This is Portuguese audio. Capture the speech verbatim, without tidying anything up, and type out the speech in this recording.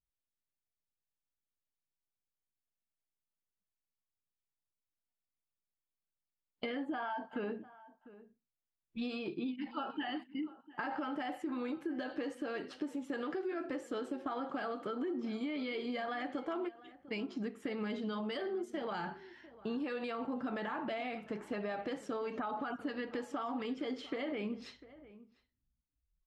Exato. E, e acontece, acontece muito da pessoa, tipo assim, você nunca viu a pessoa, você fala com ela todo dia e aí ela é totalmente diferente do que você imaginou, mesmo, sei lá, em reunião com câmera aberta, que você vê a pessoa e tal, quando você vê pessoalmente é diferente.